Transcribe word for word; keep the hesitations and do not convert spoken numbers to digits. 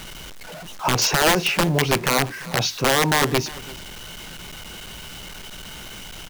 El seu arxiu musical es troba molt dispersat.